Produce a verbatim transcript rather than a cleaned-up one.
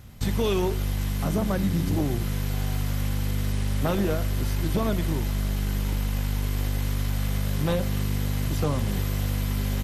Sikoyo, Azamali Mitro. Maria, ils ont un micro. Mais, tout ça va.